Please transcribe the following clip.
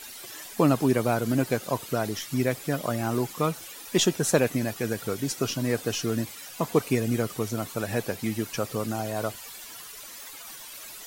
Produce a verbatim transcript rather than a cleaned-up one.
Holnap újra várom Önöket aktuális hírekkel, ajánlókkal, és hogyha szeretnének ezekről biztosan értesülni, akkor kérem iratkozzanak fel a Hetek YouTube csatornájára.